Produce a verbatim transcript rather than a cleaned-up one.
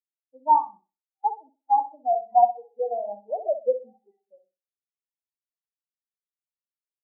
Иван, как рассказывает двадцать первого года выпускницы?